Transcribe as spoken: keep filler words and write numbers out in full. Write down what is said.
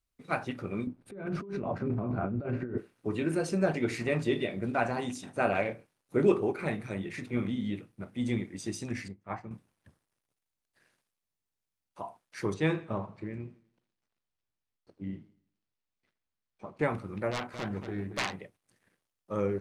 话题可能虽然说是老生常谈，但是我觉得在现在这个时间节点，跟大家一起再来回过头看一看，也是挺有意义的。那毕竟有一些新的事情发生。好，首先啊，这边一好，这样可能大家看着会大一点。呃，